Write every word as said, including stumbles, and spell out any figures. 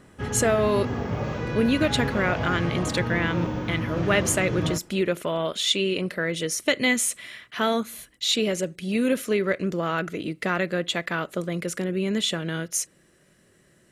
So when you go check her out on Instagram and her website, which is beautiful, she encourages fitness, health. She has a beautifully written blog that you got to go check out. The link is going to be in the show notes.